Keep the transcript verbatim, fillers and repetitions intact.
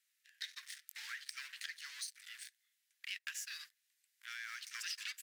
Boah, ich glaube, ich krieg hier Husten, Eve. Achso. Ja, ja, ich glaube schon.